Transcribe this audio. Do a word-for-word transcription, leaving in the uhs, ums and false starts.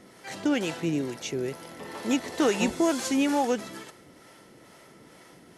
Кто не переучивает? Никто. Японцы не могут